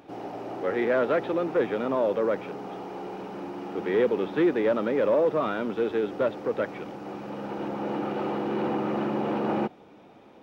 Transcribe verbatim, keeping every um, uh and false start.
where he has excellent vision in all directions. To be able to see the enemy at all times is his best protection.